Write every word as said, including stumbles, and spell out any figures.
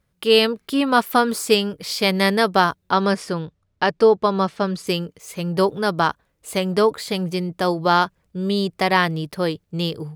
ꯀꯦꯝꯞꯀꯤ ꯃꯐꯝꯁꯤꯡ ꯁꯦꯟꯅꯅꯕ ꯑꯃꯁꯨꯡ ꯑꯇꯣꯞꯄ ꯃꯐꯝꯁꯤꯡ ꯁꯦꯡꯗꯣꯛꯅꯕ ꯁꯦꯡꯗꯣꯛ ꯁꯦꯡꯖꯤꯟ ꯇꯧꯕ ꯃꯤ ꯇꯔꯥꯅꯤꯊꯣꯢ ꯅꯦꯛꯎ꯫